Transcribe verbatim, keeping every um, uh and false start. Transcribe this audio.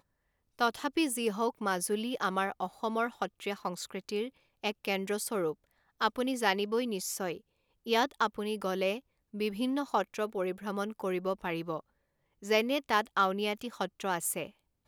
তথাপি যি হওঁক মাজুলী আমাৰ অসমৰ সত্ৰীয়া সংস্কৃতিৰ এক কেন্দ্ৰস্বৰূপ আপুনি জানিবই নিশ্চয় ইয়াত আপুনি গ'লে বিভিন্ন সত্ৰ পৰিভ্ৰমণ কৰিব পাৰিব যেনে তাত আউনীআটী সত্ৰ আছে